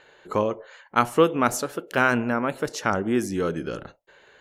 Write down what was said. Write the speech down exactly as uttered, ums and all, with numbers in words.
کار افراد مصرف قند، نمک و چربی زیادی دارند.